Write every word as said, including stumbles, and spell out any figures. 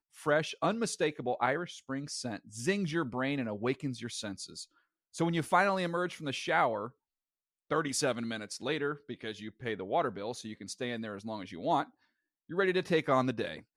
fresh, unmistakable Irish Spring scent zings your brain and awakens your senses. So when you finally emerge from the shower thirty-seven minutes later, because you pay the water bill so you can stay in there as long as you want, you're ready to take on the day.